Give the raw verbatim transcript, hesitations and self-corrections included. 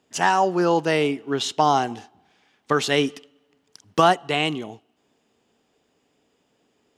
How will they respond? Verse eight, but Daniel,